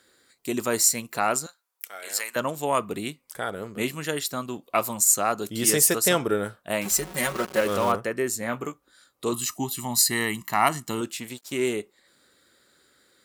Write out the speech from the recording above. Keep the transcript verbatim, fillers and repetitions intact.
que ele vai ser em casa. Ah, Eles é. ainda não vão abrir. Caramba. Mesmo já estando avançado aqui. Isso em situação... setembro, né? É, em setembro até. Uhum. Então, até dezembro, todos os cursos vão ser em casa. Então, eu tive que